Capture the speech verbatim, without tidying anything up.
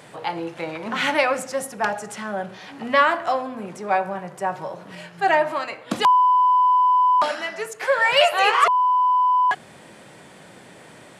anything. And I was just about to tell him, not only do I want a double, but I want it double, and then just crazy.